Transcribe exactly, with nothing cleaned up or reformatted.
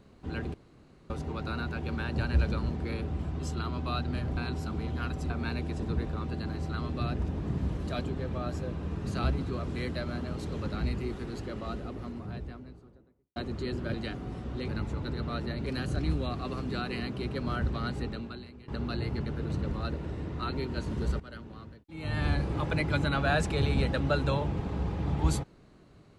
लड़की उसको बताना था कि मैं जाने लगा हूँ कि इस्लामाबाद में समझना, मैंने किसी दूसरे काम से जाना इस्लामाबाद चाचू के पास। सारी जो अपडेट है मैंने उसको बतानी थी। फिर उसके बाद अब हम आए थे, हमने सोचा था कि चेज़ वेल जाएँ, लेकिन हम शौकत के पास जाएंगे, ऐसा नहीं हुआ। अब हम जा रहे हैं के के मार्ट, वहाँ से डम्बल लेंगे, डम्बल लेके फिर उसके बाद आगे का जो सफ़र है वहाँ पे अपने कज़न अवैस के लिए ये डम्बल दो, उस